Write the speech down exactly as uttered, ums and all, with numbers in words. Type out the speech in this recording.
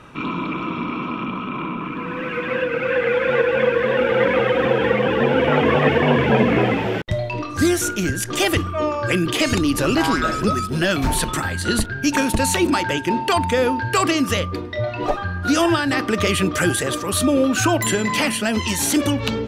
This is Kevin. When Kevin needs a little loan with no surprises, he goes to save my bacon dot co dot n z. The online application process for a small, short-term cash loan is simple